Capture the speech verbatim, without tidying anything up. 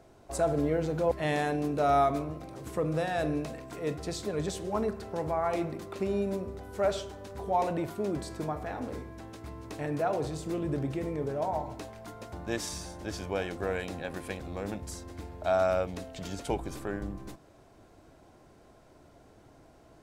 Seven years ago, and um, from then, it just, you know, just wanted to provide clean, fresh, quality foods to my family. And that was just really the beginning of it all. This, this is where you're growing everything at the moment. Um, could you just talk us through